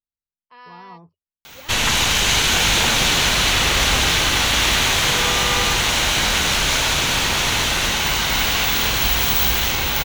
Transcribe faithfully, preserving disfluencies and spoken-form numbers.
And Wow. yeah,